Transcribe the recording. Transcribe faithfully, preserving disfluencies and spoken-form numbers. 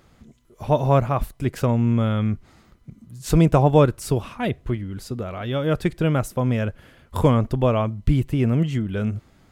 ha, har haft liksom um, som inte har varit så hype på jul sådär. Jag, jag tyckte det mest var mer skönt att bara bita igenom julen